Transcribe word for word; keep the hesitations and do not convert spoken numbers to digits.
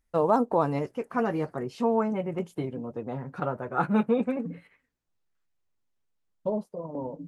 そうワンコはね、けかなりやっぱり省エネでできているのでね、体が。そうそう。